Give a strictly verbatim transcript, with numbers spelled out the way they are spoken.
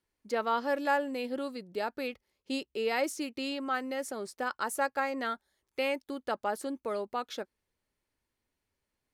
जवाहरलाल नेहरू विद्यापीठ ही AICTE मान्य संस्था आसा काय ना तें तूं तपासून पळोवपाक शकता?